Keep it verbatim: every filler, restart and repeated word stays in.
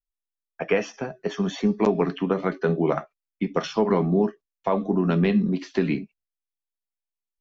Aquesta és una simple obertura rectangular i per sobre el mur fa un coronament mixtilini.